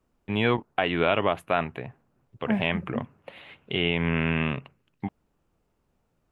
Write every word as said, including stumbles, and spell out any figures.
venido a ayudar bastante. Por Ujú. ejemplo, em,